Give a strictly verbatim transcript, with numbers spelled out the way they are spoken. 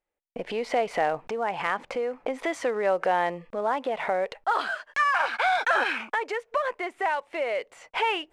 If you say so. Do I have to? Is this a real gun? Will I get hurt? Oh! I just bought this outfit! Hey,